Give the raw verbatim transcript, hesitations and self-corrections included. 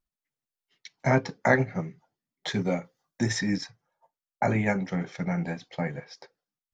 Add Angham to the This Is Alejandro Fernandez playlist.